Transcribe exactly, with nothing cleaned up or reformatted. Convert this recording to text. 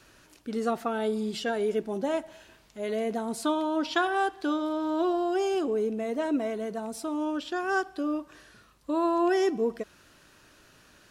Puis les enfants, ils, ils répondaient, « Elle est dans son château, et oui, mesdames, elle est dans son château, oh, et beau. »